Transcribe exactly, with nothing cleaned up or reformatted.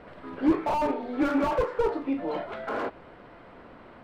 You are, you're not supposed to people.